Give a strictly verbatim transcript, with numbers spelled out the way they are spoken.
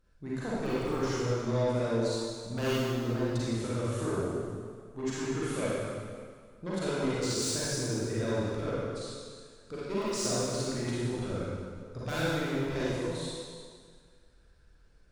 We couple a Persian with Marvel's Maiden lamenting for her fall, which we prefer, not only as successors of the elder poets, but in itself as a beautiful poem, abounding in pathos.